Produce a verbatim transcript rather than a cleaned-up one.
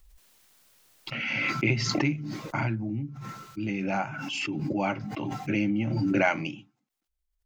Este álbum le da su cuarto premio Grammy.